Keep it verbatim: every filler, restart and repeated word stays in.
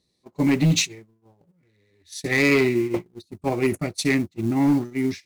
come dicevo, se questi poveri pazienti non riuscissero